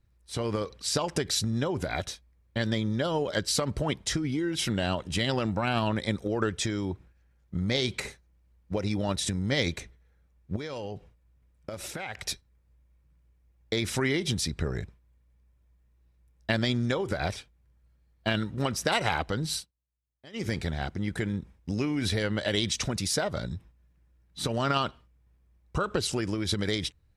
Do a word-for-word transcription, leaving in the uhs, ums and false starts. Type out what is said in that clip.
So the Celtics know that, and they know at some point two years from now, Jaylen Brown, in order to make what he wants to make, will affect a free agency period. And they know that. And once that happens, anything can happen. You can lose him at age twenty-seven. So why not purposefully lose him at age